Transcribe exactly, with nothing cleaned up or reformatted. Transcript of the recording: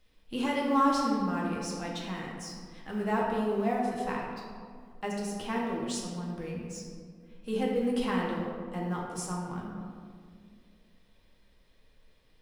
He had enlightened Marius by chance, and without being aware of the fact, as does a candle which someone brings. He had been the candle, and not the someone.